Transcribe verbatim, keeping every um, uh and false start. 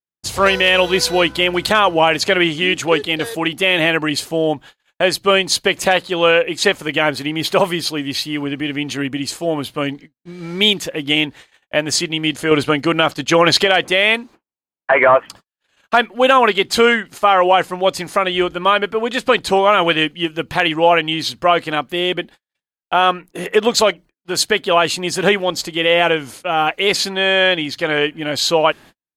Fremantle this weekend. We can't wait. It's going to be a huge weekend of footy. Dan Hannebery's form has been spectacular, except for the games that he missed, obviously, this year with a bit of injury, but his form has been mint again, and the Sydney midfield has been good enough to join us. G'day, Dan. Hey, guys. Hey, we don't want to get too far away from what's in front of you at the moment, but we've just been talking, I don't know whether you, the Paddy Ryder news is broken up there, but um, it looks like the speculation is that he wants to get out of uh, Essendon. He's going to, you know, cite